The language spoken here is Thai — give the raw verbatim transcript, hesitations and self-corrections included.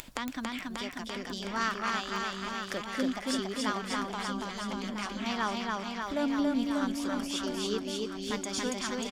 ตั้งคำถามเกี่ยวกับจุดนี้ว่าอะไรเกิดขึ้นกับชีวิตเราเราเราทำให้เราเริ่มเริ่มมีความสุขชีวิตมันจะช่วยทำให้